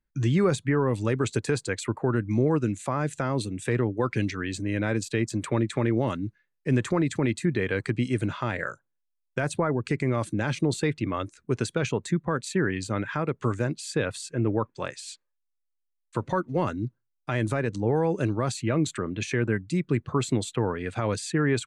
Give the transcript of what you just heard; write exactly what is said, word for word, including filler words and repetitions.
The U S Bureau of Labor Statistics recorded more than five thousand fatal work injuries in the United States in twenty twenty-one, and the twenty twenty-two data could be even higher. That's why we're kicking off National Safety Month with a special two-part series on how to prevent S I Fs in the workplace. For part one, I invited Laurel and Russ Youngstrom to share their deeply personal story of how a serious